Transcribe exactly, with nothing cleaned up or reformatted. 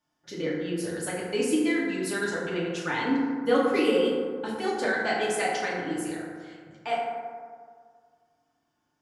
to their users. Like if they see their users are doing a trend, they'll create a filter that makes that trend easier.